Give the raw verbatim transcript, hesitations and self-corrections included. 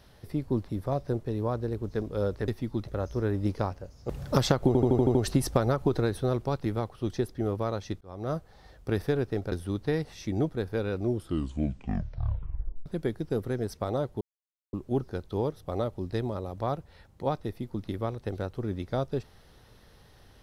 fi cultivat în perioadele cu temperatură ridicată. Așa cum știți, spanacul tradițional poate cultiva cu succes primăvara și toamna, preferă temperaturi zute și nu preferă nu se dezvoltă. Pe câtă vreme spanacul urcător, spanacul de Malabar, poate fi cultivat la temperatură ridicată.